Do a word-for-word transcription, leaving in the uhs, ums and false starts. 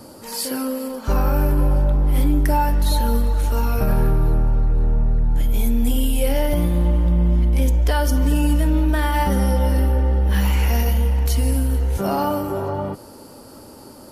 So hard and got so far, but in the end it doesn't even matter. I had to fall.